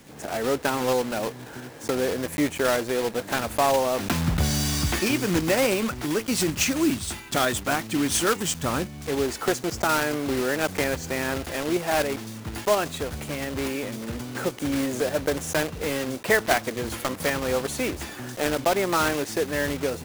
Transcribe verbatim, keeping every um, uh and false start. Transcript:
I wrote down a little note so that in the future I was able to kind of follow up. Even the name, Lickies and Chewies, ties back to his service time. It was Christmas time, we were in Afghanistan, and we had a bunch of candy and cookies that had been sent in care packages from family overseas. And a buddy of mine was sitting there and he goes,